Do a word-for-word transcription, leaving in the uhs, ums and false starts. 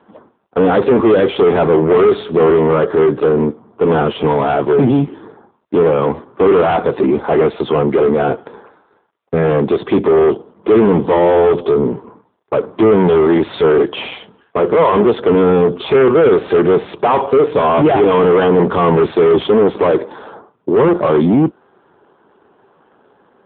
I mean, I think we actually have a worse voting record than the national average. Mm-hmm. You know, voter apathy, I guess is what I'm getting at. And just people getting involved and, like, doing their research. Like, oh, I'm just going to share this or just spout this off, yeah. you know, in a random conversation. It's like, what are you